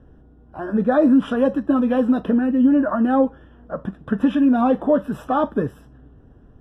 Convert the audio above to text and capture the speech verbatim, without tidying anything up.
And the guys in Shayetet now, the guys in that commando unit are now uh, petitioning the high courts to stop this.